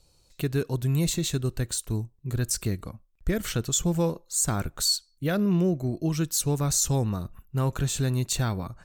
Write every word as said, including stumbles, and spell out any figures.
kiedy odniesie się do tekstu greckiego. Pierwsze to słowo sarx. Jan mógł użyć słowa soma na określenie ciała,